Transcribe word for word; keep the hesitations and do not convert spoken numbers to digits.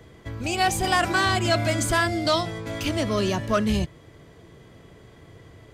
Miras el armario pensando, ¿qué me voy a poner?